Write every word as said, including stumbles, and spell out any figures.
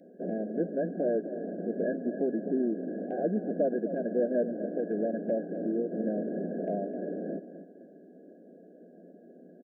And this next part with the M T forty-two, I just decided to kind of go ahead and take a run across the field, you know. Um,